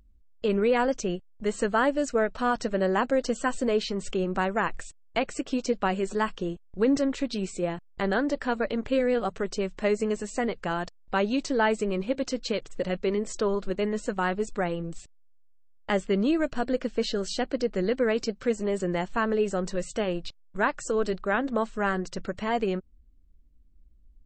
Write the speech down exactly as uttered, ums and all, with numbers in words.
In reality, the survivors were a part of an elaborate assassination scheme by Rax, executed by his lackey, Wyndham Traducia, an undercover Imperial operative posing as a Senate guard, by utilizing inhibitor chips that had been installed within the survivors' brains. As the New Republic officials shepherded the liberated prisoners and their families onto a stage, Rax ordered Grand Moff Rand to prepare the